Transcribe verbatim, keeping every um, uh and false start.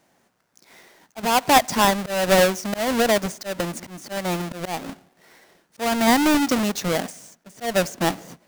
About that time there arose no little disturbance concerning the way. For a man named Demetrius, a silversmith,